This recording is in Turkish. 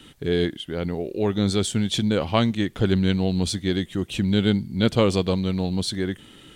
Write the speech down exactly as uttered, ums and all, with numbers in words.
Ee, yani o organizasyon içinde hangi kalemlerin olması gerekiyor, kimlerin, ne tarz adamların olması gerekiyor?